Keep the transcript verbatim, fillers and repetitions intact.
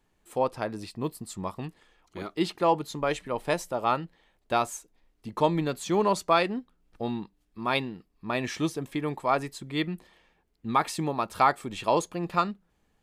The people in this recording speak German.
Vorteile sich Nutzen zu machen. Und ja. ich glaube zum Beispiel auch fest daran, dass die Kombination aus beiden, um mein, meine Schlussempfehlung quasi zu geben, ein Maximum Ertrag für dich rausbringen kann.